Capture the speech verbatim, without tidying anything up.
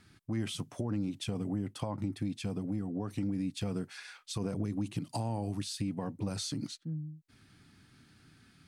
we are supporting each other. We are talking to each other. We are working with each other so that way we can all receive our blessings. Mm-hmm.